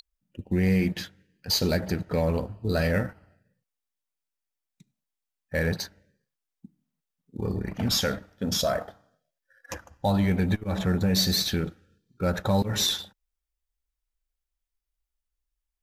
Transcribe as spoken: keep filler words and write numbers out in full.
to create a selective color layer. Edit. Will insert inside. All you're gonna do after this is to go to colors,